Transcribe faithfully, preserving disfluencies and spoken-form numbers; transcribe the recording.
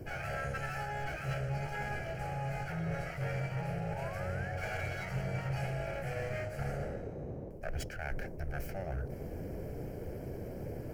That was track number four.